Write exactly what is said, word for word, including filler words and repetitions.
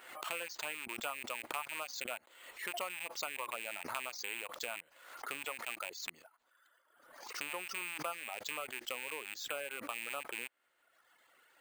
팔레스타인 무장정파 하마스 간 휴전 협상과 관련한 하마스의 역제안을 긍정평가했습니다. 중동 순방 마지막 일정으로 이스라엘을 방문한 블링